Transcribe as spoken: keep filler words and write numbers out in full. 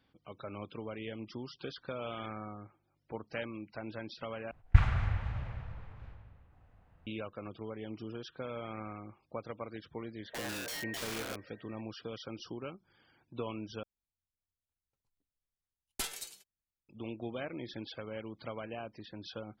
El que no trobaríem just és que portem tants anys treballant i el que no trobaríem just és que quatre partits polítics que en quinze dies han fet una moció de censura doncs d'un govern i sense haver-ho treballat i sense